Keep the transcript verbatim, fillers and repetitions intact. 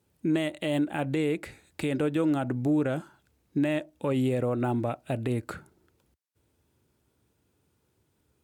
ne en adek kendo jong'ad bura ne oyiero namba adek.